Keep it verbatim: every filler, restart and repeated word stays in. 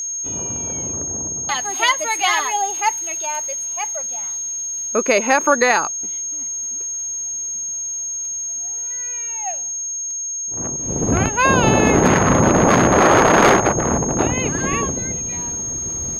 Heifer Gap. It's not really Hefner Gap, it's Heifer Gap. Okay, Heifer Gap.